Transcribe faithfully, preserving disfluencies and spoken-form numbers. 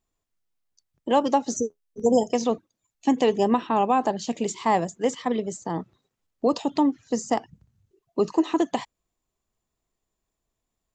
اللي هو بيضاعف الصيدلية كسرت، فانت بتجمعها على بعض على شكل سحابة زي السحاب اللي في السماء، وتحطهم في السقف، وتكون حاطط تحت.